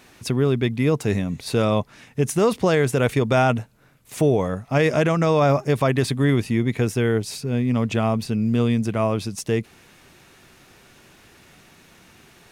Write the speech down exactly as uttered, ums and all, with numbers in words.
It's a really big deal to him. So it's those players that I feel bad for. I, I don't know if I disagree with you because there's uh, you know jobs and millions of dollars at stake.